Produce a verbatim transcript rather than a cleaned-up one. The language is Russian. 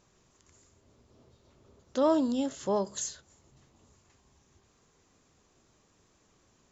тoni fox